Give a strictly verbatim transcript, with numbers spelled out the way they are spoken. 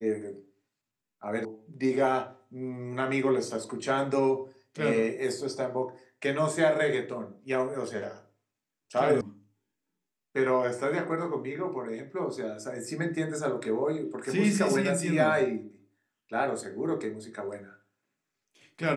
eh, a ver, diga, un amigo le está escuchando, claro. eh, esto está en boca, que no sea reggaetón, y, o sea, ¿sabes? Claro. Pero ¿estás de acuerdo conmigo, por ejemplo? O sea, ¿sí me entiendes a lo que voy? Porque sí, música sí, buena sí, sí hay, claro, seguro que hay música buena. Claro,